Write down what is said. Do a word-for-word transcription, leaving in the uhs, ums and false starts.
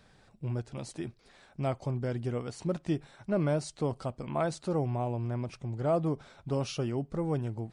umetnosti. Nakon Bergerove smrti, na mesto kapelmajstora u malom nemačkom gradu došao je upravo njegov